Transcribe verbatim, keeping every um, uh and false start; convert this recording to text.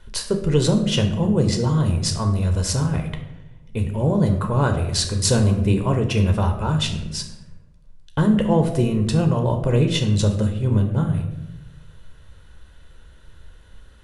But the presumption always lies on the other side, in all inquiries concerning the origin of our passions, and of the internal operations of the human mind.